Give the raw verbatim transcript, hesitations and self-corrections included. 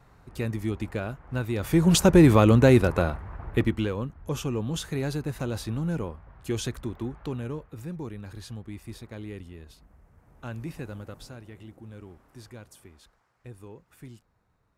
και αντιβιωτικά να διαφύγουν στα περιβάλλοντα ύδατα. Επιπλέον, ο Σολομός χρειάζεται θαλασσινό νερό και ως εκ τούτου το νερό δεν μπορεί να χρησιμοποιηθεί σε καλλιέργειες. Αντίθετα με τα ψάρια γλυκού νερού της Guardsfish, εδώ φιλ...